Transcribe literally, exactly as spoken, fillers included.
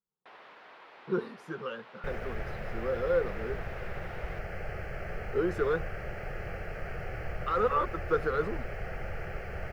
Oui, c'est vrai, tu as raison là-dessus, c'est vrai, ouais, non, mais oui. Oui, c'est vrai. Ah non, non, tu as tout à fait raison.